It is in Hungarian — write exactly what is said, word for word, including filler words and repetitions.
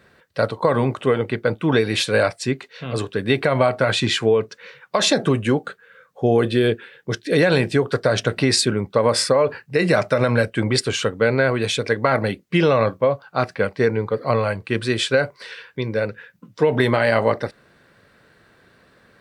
Tehát a karunk tulajdonképpen túlélésre játszik, azóta egy dékánváltás is volt. Azt se tudjuk, hogy most a jelenléti oktatásra készülünk tavasszal, de egyáltalán nem lehetünk biztosak benne, hogy esetleg bármelyik pillanatban át kell térnünk az online képzésre, minden problémájával. Tehát